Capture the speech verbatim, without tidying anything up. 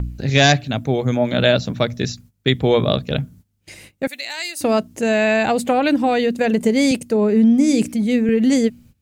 räkna på hur många det är som faktiskt blir påverkade. Ja, för det är ju så att eh, Australien har ju ett väldigt rikt och unikt djurliv.